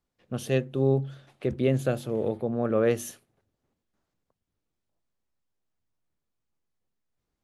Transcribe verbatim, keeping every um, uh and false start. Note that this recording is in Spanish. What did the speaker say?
No sé tú qué piensas o, o cómo lo ves.